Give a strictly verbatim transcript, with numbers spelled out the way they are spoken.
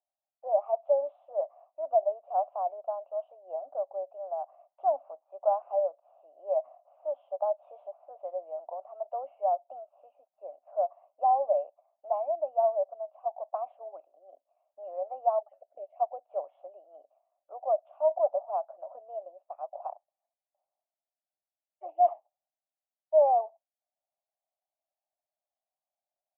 对，还真是。日本的一条法律当中是严格规定了政府机关还有企业四十到七十四岁的员工，他们都需要定期去检测腰围。男人的腰围不能超过八十五厘米，女人的腰围不可以超过九十厘米。如果超过的话，可能会面临罚款。就是，对。